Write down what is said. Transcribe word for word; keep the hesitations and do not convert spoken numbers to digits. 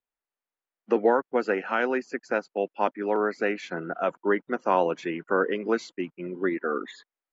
The work was a highly successful popularization of Greek mythology for English-speaking readers.